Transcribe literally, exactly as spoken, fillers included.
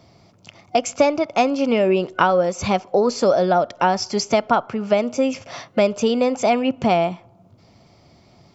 Extended engineering hours have also allowed us to step up preventive maintenance and repair.